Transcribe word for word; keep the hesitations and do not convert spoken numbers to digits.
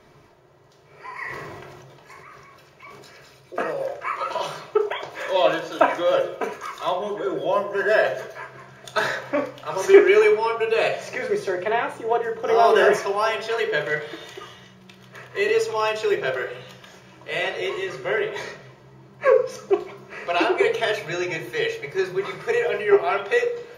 Oh, this is good. I'm gonna be warm to death. I'm gonna be really warm to death. Excuse me, sir. Can I ask you what you're putting oh, on there? Oh, that's Hawaiian chili pepper. It is Hawaiian chili pepper. And it is burning. But I'm gonna catch really good fish because when you put it under your armpit,